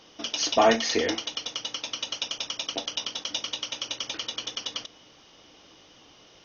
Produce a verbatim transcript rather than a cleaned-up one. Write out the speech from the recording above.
spikes here.